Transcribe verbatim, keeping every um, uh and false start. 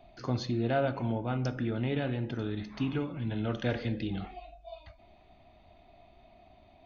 Es considerada como banda pionera dentro del estilo en el norte argentino.